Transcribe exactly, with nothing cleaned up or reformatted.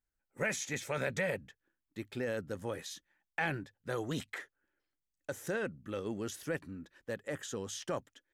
"Rest is for the dead," declared the voice, "and the weak." A third blow was threatened that Exor stopped.